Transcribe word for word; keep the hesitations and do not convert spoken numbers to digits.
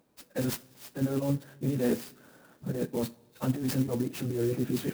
as a standalone unit that, that was until recently probably should be a relatively straightforward